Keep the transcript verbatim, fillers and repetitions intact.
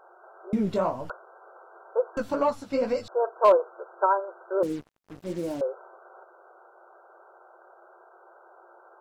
You dog. It's the philosophy of it's your choice that shines through the video.